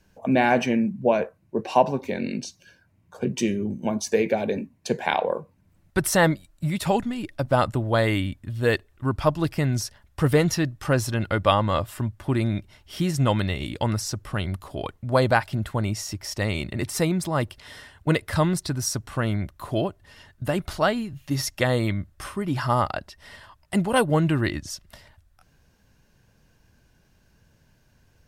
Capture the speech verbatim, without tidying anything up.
imagine what Republicans could do once they got into power. But Sam, you told me about the way that Republicans prevented President Obama from putting his nominee on the Supreme Court way back in twenty sixteen. And it seems like when it comes to the Supreme Court, they play this game pretty hard. And what I wonder is,